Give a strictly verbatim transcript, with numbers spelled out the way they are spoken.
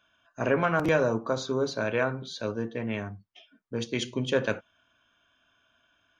Harreman handia daukazue sarean zaudetenean, beste hizkuntza eta kultura